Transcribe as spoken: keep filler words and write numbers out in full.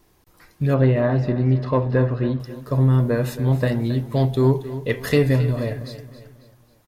Noréaz est limitrophe d'Avry, Corminboeuf, Montagny, Pontault et Pré-vers-Noréaz.